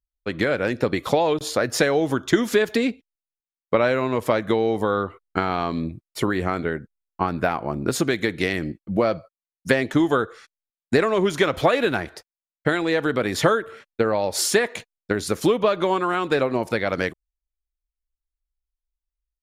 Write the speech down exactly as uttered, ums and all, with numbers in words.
good. I think they'll be close. I'd say over two fifty, but I don't know if I'd go over um, three hundred on that one. This will be a good game. Well, Vancouver, they don't know who's going to play tonight. Apparently everybody's hurt. They're all sick. There's the flu bug going around. They don't know if they got to make